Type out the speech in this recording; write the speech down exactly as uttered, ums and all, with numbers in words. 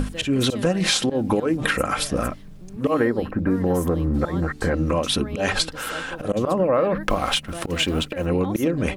She was a very slow-going craft, that. Not able to do more than nine or ten knots at best, and another hour passed before she was anywhere near me.